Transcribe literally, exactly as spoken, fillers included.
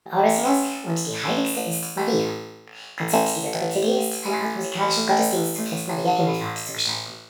Orosius und die heiligste ist Maria. Konzept dieser Doppel-C D ist, eine Art musikalischen Gottesdienst zum Fest Maria Himmelfahrt zu gestalten.